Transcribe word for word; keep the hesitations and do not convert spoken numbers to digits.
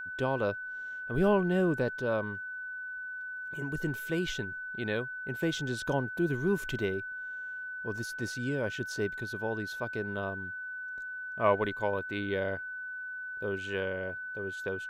dollar. And we all know that um, in, with inflation, you know, inflation has gone through the roof today. Or this this year, I should say, because of all these fucking, um, oh, what do you call it? The, uh, those, uh, those, those